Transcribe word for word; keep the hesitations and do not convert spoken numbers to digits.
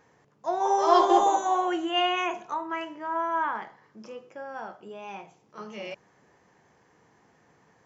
Oh, oh yes! Oh my god! Jacob, yes. Okay.